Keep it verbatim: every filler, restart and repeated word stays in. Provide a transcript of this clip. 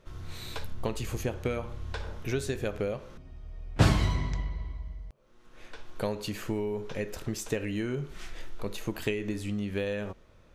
Quand il faut faire peur, je sais faire peur. Quand il faut être mystérieux, quand il faut créer des univers